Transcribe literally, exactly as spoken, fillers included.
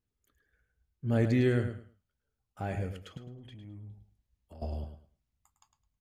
My dear, I have told you all.